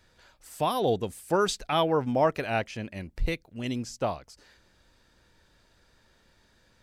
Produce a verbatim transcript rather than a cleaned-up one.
Follow the first hour of market action and pick winning stocks.